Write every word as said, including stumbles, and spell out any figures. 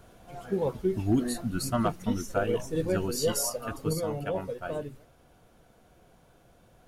Route de Saint-Martin-de-Paille, zéro six, quatre cent quarante Paille